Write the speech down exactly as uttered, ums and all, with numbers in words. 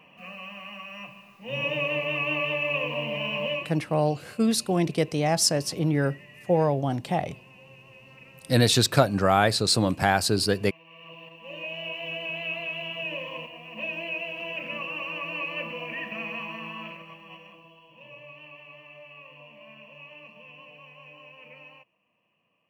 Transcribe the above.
Control who's going to get the assets in your four oh one k. And it's just cut and dry, so someone passes that they.